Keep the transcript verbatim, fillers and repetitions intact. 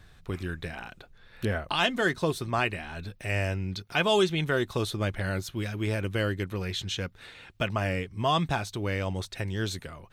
with your dad. Yeah. I'm very close with my dad, and I've always been very close with my parents. We we had a very good relationship, but my mom passed away almost ten years ago.